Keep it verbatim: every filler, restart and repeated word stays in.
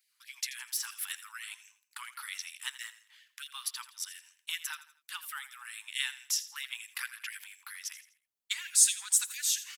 looking to himself in the ring, going crazy, and then Bilbo stumbles in, ends up pilfering the ring and leaving and kind of driving him crazy. Yeah, so what's the question?